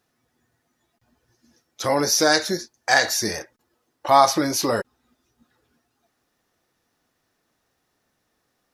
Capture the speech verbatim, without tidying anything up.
Tony Sachs' accent, possibly slurred.